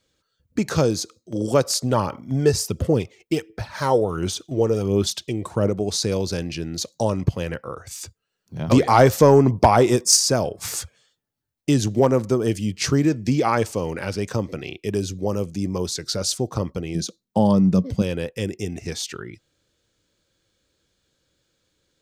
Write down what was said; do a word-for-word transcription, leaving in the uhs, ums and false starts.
Because let's not miss the point. It powers one of the most incredible sales engines on planet Earth. Yeah. The oh, yeah. iPhone by itself is one of the, if you treated the iPhone as a company, it is one of the most successful companies on the planet and in history.